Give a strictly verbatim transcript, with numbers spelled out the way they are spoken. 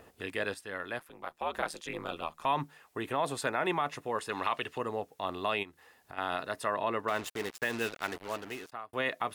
you'll get us there, leftwingbackpodcast at gmail dot com, where you can also send any match reports in. We're happy to put them up online. Uh, that's our olive branch being extended, and if you want to meet us halfway, absolutely.